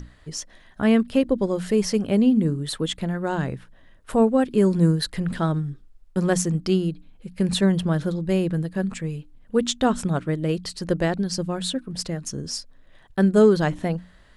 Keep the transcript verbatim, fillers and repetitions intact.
I am capable of facing any news which can arrive, for what ill news can come, unless indeed it concerns my little babe in the country, which doth not relate to the badness of our circumstances, and those, I think,